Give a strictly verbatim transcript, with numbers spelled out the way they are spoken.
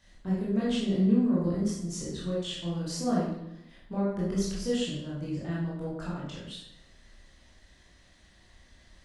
I could mention innumerable instances which, although slight, mark the disposition of these amiable cottagers.